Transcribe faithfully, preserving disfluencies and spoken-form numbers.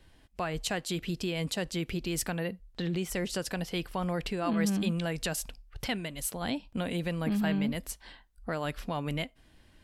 by ChatGPT, and ChatGPT is going to the research that's going to take one or two hours mm-hmm. in like just ten minutes, like not even like mm-hmm. five minutes or like one minute.